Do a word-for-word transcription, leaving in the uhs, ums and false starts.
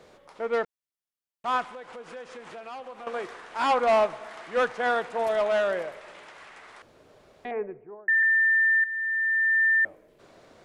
to their conflict positions and ultimately out of your territorial area. And the Georgia